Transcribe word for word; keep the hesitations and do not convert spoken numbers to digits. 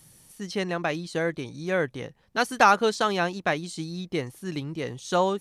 四千两百一十二点一二点，纳斯达克上扬 一百一十一点四零点，收